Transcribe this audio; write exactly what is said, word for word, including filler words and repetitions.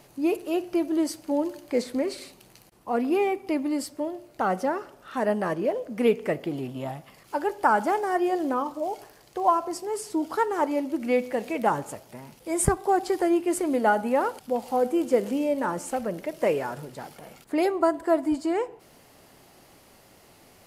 ये एक table spoon किशमिश और ये एक टेबल स्पून ताज़ा हरा नारियल ग्रेट करके ले लिया है। अगर ताज़ा नारियल ना हो तो आप इसमें सूखा नारियल भी ग्रेट करके डाल सकते हैं। इन सबको अच्छे तरीके से मिला दिया। बहुत ही जल्दी ये नाश्ता बनकर तैयार हो जाता है। फ्लेम बंद कर दीजिए।